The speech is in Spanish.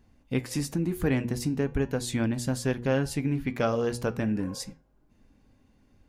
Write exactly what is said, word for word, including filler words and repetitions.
Existen diferentes interpretaciones acerca del significado de esta tendencia.